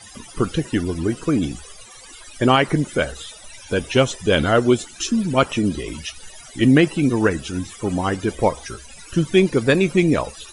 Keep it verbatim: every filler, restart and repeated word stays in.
particularly clean, and I confess that just then I was too much engaged in making arrangements for my departure to think of anything else